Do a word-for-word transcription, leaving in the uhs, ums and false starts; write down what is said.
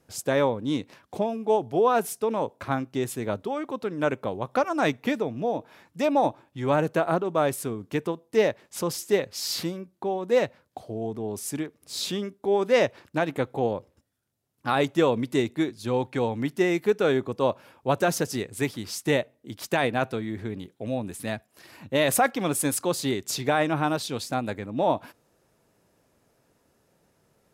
したように、今後ボアズとの関係性がどういうことになるかわからないけども、でも言われたアドバイスを受け取って、そして信仰で行動する、信仰で何かこう相手を見ていく、状況を見ていくということを私たちぜひしていきたいなというふうに思うんですね。えー、さっきもですね少し違いの話をしたんだけども、